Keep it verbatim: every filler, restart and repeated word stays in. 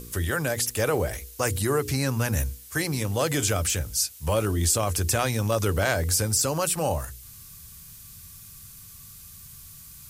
for your next getaway. Like European linen, premium luggage options, buttery soft Italian leather bags, and so much more.